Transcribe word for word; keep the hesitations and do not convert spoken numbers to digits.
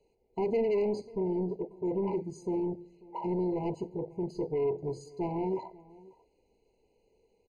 Other names claimed according to the same analogical principle were Stad,